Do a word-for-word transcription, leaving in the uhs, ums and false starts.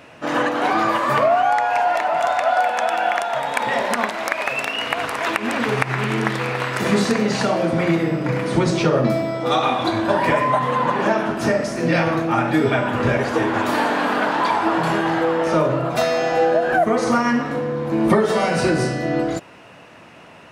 If you sing this song with me in Swiss German. Uh-uh. Okay. You have to text it. Yeah, I do have to text it. So, first line, first line says,